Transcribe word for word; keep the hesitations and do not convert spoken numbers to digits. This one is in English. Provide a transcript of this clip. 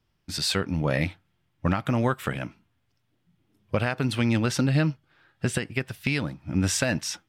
is a certain way, we're not going to work for him. What happens when you listen to him is that you get the feeling and the sense